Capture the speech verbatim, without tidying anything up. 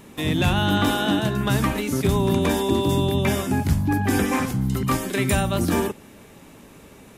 El alma en prisión regaba su